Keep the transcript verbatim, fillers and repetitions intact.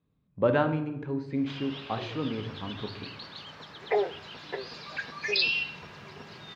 ꯕꯥꯗꯥꯃꯤ ꯅꯤꯡꯊꯧꯁꯤꯡꯁꯨ ꯑꯁ꯭ꯋꯥꯃꯦꯙ ꯄꯥꯡꯊꯣꯛꯈꯤ꯫